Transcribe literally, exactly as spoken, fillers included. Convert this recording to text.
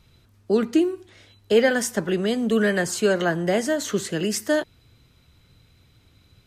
Últim era l'establiment d'una nació irlandesa socialista